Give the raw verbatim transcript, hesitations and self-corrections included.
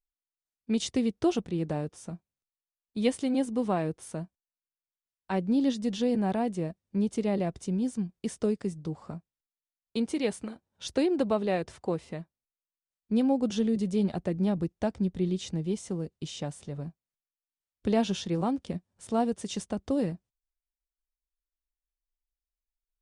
Мечты ведь тоже приедаются. Если не сбываются. Одни лишь диджеи на радио не теряли оптимизм и стойкость духа. Интересно, что им добавляют в кофе? Не могут же люди день ото дня быть так неприлично веселы и счастливы. Пляжи Шри-Ланки славятся чистотой.